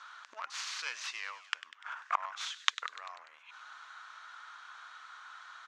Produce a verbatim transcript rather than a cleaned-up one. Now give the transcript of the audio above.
What city of them? Asked Raleigh.